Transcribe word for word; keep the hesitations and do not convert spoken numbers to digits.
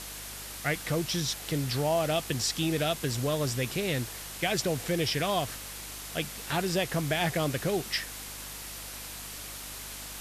right? Coaches can draw it up and scheme it up as well as they can. Guys don't finish it off. Like, how does that come back on the coach?